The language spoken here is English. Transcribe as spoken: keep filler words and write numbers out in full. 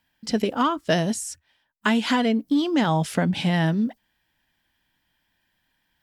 to the office, I had an email from him.